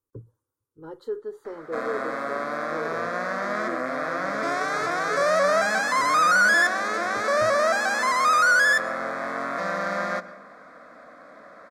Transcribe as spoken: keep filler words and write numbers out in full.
Much of the Sandover